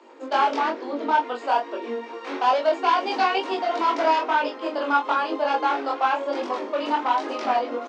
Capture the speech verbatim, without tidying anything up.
ઉતારમાં ધોધમાર વરસાદ પડ્યો. ભારે વરસાદને કારણે ખેતરોમાં ભરાયા પાણી ખેતરમાં પાણી ભરાતા કપાસ અને મગફળીના પાકને ભારે